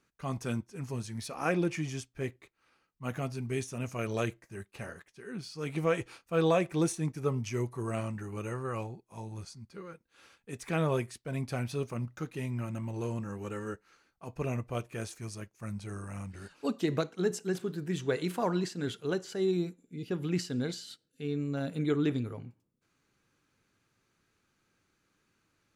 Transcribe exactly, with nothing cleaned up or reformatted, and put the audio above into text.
content influencing me. So I literally just pick my content based on if I like their characters. Like if I if I like listening to them joke around or whatever, I'll I'll listen to it. It's kind of like spending time. So if I'm cooking and I'm alone or whatever, I'll put on a podcast. Feels like friends are around. Or okay, but let's let's put it this way: if our listeners, let's say you have listeners in uh, in your living room,